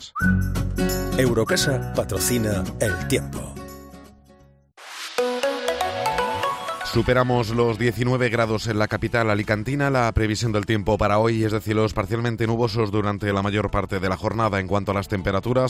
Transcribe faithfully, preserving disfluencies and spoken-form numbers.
Eurocasa patrocina El Tiempo. Superamos los diecinueve grados en la capital alicantina. La previsión del tiempo para hoy es de cielos parcialmente nubosos durante la mayor parte de la jornada. En cuanto a las temperaturas,